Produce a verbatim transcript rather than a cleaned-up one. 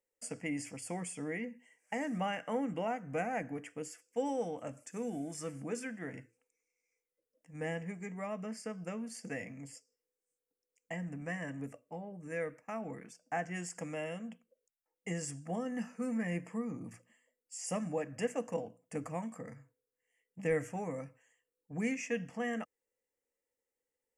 recipes for sorcery, and my own black bag, which was full of tools of wizardry. The man who could rob us of those things, and the man with all their powers at his command, is one who may prove somewhat difficult to conquer. Therefore, we should plan